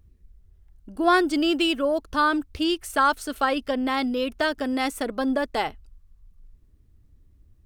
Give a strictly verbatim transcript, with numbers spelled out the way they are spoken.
गुहांजनी दी रोकथाम ठीक साफ सफाई कन्नै नेड़ता कन्नै सरबंधत ऐ।